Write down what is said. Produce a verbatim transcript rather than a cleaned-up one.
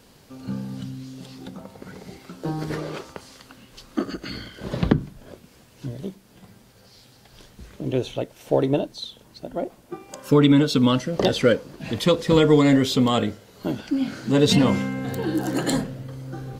Ready? We'll do this for like forty minutes. Is that right? forty minutes of mantra? Yeah. That's right. Until, until everyone enters samadhi. Let us know.